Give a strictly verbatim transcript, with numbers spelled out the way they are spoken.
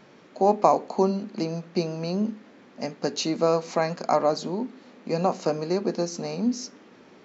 Kuo Pao Kun Lim Pin Min and Percival Frank Aroozoo you are not familiar with these names